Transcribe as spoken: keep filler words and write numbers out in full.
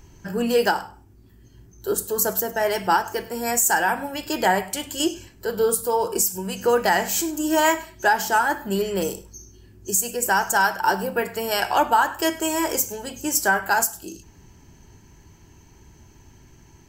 भूलिएगा। दोस्तों सबसे पहले बात करते हैं सालार मूवी के डायरेक्टर की। तो दोस्तों इस मूवी को डायरेक्शन दी है प्रशांत नील ने। इसी के साथ साथ आगे बढ़ते हैं और बात करते हैं इस मूवी की स्टार कास्ट की।